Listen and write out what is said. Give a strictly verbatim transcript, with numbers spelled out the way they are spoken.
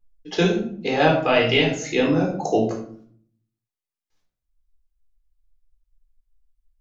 Er bei der Firma Krupp.